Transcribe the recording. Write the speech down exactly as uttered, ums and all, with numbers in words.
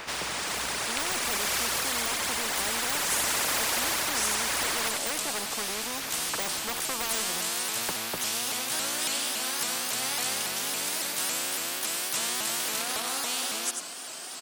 Polizistin machte den Eindruck, als müsste sie sich für ihren älteren Kollegen das noch beweisen.